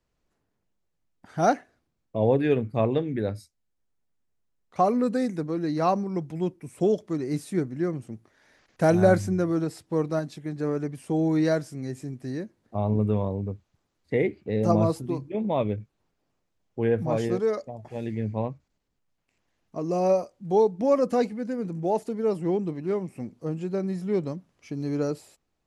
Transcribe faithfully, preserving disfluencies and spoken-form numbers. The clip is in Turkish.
Ha? Hava diyorum karlı mı biraz? Karlı değil de böyle yağmurlu bulutlu soğuk böyle esiyor biliyor musun? Ha, Terlersin de böyle spordan çıkınca böyle bir soğuğu yersin esintiyi. anladım anladım. Şey, e, Tam maçları hasta izliyor mu abi? UEFA'yı, maçları Şampiyonlar Ligi'ni falan. Allah bu, bu ara takip edemedim. Bu hafta biraz yoğundu biliyor musun? Önceden izliyordum. Şimdi biraz